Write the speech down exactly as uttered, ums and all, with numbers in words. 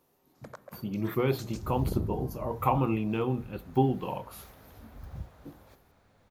The university constables are commonly known as bulldogs.